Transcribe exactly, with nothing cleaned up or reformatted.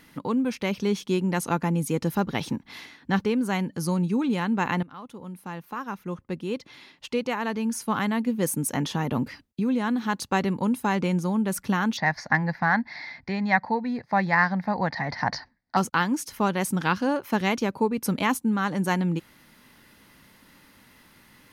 unbestechlich gegen das organisierte Verbrechen. Nachdem sein Sohn Julian bei einem Autounfall Fahrerflucht begeht, steht er allerdings vor einer Gewissensentscheidung. Julian hat bei dem Unfall den Sohn des Clanchefs angefahren, den Jacobi vor Jahren verurteilt hat. Aus Angst vor dessen Rache verrät Jacobi zum ersten Mal in seinem Leben